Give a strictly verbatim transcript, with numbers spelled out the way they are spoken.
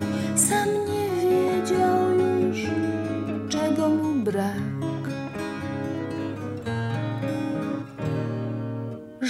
Sam nie wiedział już, czego mu brak.